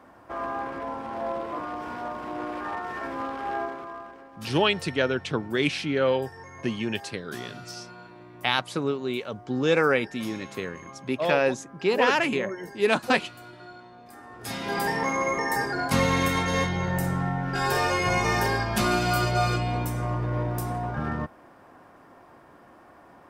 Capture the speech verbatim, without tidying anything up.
joined together to ratio the Unitarians. Absolutely obliterate the Unitarians, because oh, get out of here. You know, like.